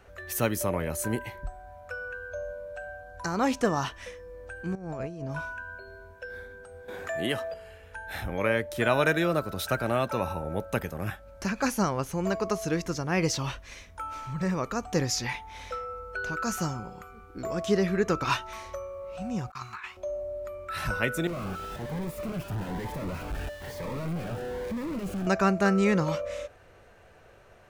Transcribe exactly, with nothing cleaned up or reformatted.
久々の休み。あの人はもういいの？いいよ。俺嫌われるようなことしたかなとは思ったけどな。タカさんはそんなことする人じゃないでしょ。俺分かってるし。タカさんを浮気で振るとか意味わかんない。あいつには他の好きな人ができたんだ。しょうがないよ。なんでそんな簡単に言うの？